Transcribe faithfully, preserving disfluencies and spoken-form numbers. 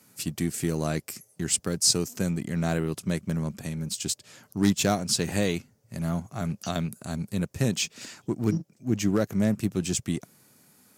if you do feel like your spread's so thin that you're not able to make minimum payments, just reach out and say, hey, you know, I'm I'm I'm in a pinch. W- would would you recommend people just be